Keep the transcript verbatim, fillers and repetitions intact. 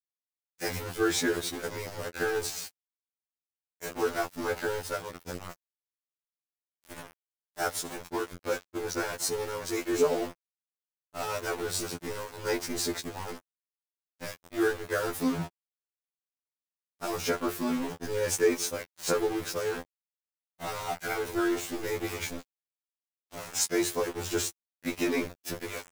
And in the first years, you know, me and my parents, and were it not for my parents, that would have been, you know, absolutely important. But it was that. So when I was eight years old, uh, that was, you know, in nineteen sixty-one, and during the Garden flu, I was shepherd flu in the United States, like several weeks later, uh, and I was very interested in aviation. Uh, spaceflight was just beginning to be a